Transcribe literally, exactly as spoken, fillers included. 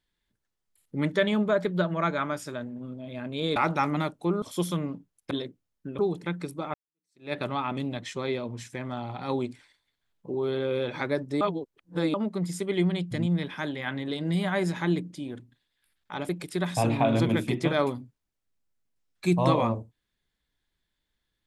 ومن تاني يوم بقى تبدأ مراجعة مثلا، يعني ايه، تعدي على المنهج كله، خصوصا اللي وتركز بقى على اللي هي كان واقعة منك شوية ومش فاهمها قوي والحاجات دي. ممكن تسيب اليومين التانيين للحل، يعني لأن هي عايزة حل كتير، على فكرة كتير أحسن هل من هنعمل المذاكرة كتير فيدباك؟ قوي. أكيد اه طبعا. اه